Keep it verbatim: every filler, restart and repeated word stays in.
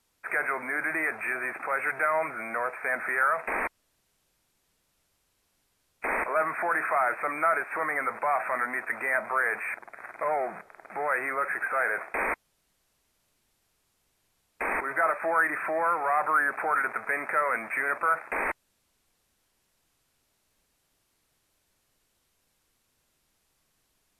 Scheduled nudity at Jizzy's Pleasure Domes in North San Fierro. eleven forty-five, some nut is swimming in the buff underneath the Gant Bridge. Oh boy, he looks excited. We've got a four eighty-four, robbery reported at the Binco in Juniper.